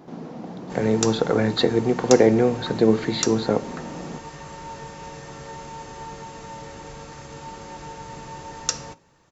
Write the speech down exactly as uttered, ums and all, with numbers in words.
And it was when I checked the new profile, I knew something fishy was up.